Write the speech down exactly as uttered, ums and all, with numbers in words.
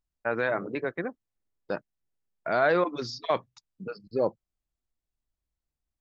زي امريكا كده. لا. ايوه بالظبط بالظبط.